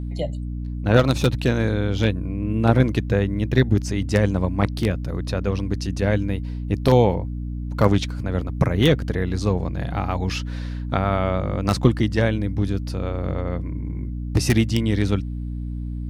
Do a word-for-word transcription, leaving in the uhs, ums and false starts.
макет. Наверное, все-таки, Жень, на рынке-то не требуется идеального макета. У тебя должен быть идеальный, и то, в кавычках, наверное, проект реализованный, а уж а, насколько идеальный будет а, посередине результат